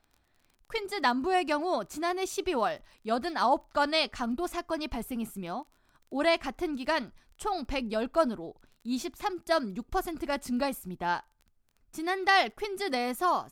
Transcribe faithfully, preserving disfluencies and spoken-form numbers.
퀸즈 남부의 경우 지난해 십이월 팔십구 건의 강도 사건이 발생했으며 올해 같은 기간 총 백십 건으로 이십삼 점 육 퍼센트가 증가했습니다. 지난달 퀸즈 내에서